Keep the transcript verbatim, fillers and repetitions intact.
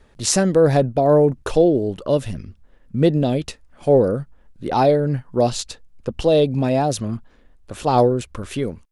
December had borrowed cold of him. Midnight, horror, the iron, rust, the plague, miasma, the flowers, perfume.